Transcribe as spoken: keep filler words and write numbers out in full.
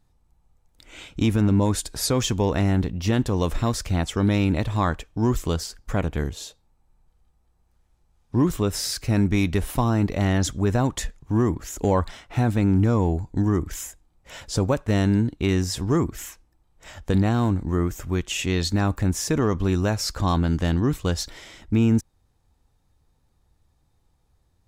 Even the most sociable and gentle of house cats remain at heart ruthless predators. Ruthless can be defined as without ruth, or having no ruth. So what then is ruth? The noun ruth, which is now considerably less common than ruthless, means